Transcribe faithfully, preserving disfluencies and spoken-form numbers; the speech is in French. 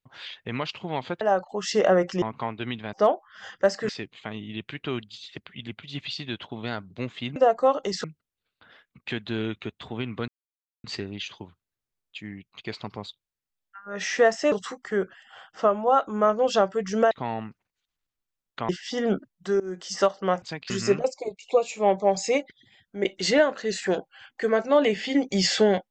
Et moi, je trouve en fait à accrocher avec les qu'en deux mille vingt, temps, parce que c'est, enfin, il est plutôt, di- c'est plus- il est plus difficile de trouver un bon je film suis d'accord et sur- que de que de trouver une bonne série, je trouve. Tu, qu'est-ce que t'en penses? euh, je suis assez surtout que, enfin moi maintenant j'ai un peu du mal Quand quand les films de qui sortent maintenant. cinq, Je sais mhm. pas ce que toi tu vas en penser, mais j'ai l'impression que maintenant les films ils sont